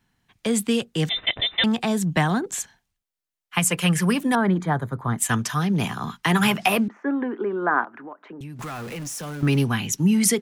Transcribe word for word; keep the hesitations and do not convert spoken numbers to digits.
Is there ever thing as balance? Hey, so Kings, we've known each other for quite some time now, and I have absolutely loved watching you grow in so many ways. Music,